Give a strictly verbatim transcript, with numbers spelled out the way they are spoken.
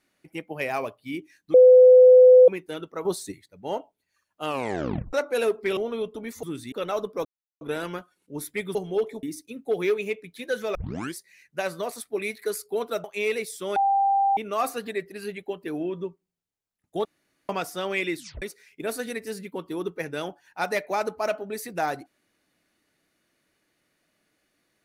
em tempo real aqui, do... comentando para vocês, tá bom? Ah, pelo, pelo no YouTube, o canal do programa, os Pingos informou que o país incorreu em repetidas violações das nossas políticas contra em eleições e nossas diretrizes de conteúdo, contra a informação em eleições e nossas diretrizes de conteúdo, perdão, adequado para a publicidade.